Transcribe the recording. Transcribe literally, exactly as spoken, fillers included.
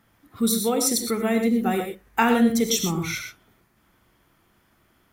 whose voice is provided by Alan Titchmarsh.